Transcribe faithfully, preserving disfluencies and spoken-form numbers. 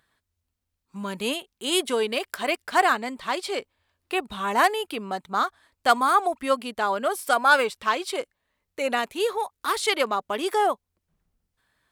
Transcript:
મને એ જોઈને ખરેખર આનંદ થાય છે કે ભાડાની કિંમતમાં તમામ ઉપયોગિતાઓનો સમાવેશ થાય છે. તેનાથી હું આશ્ચર્યમાં પડી ગયો!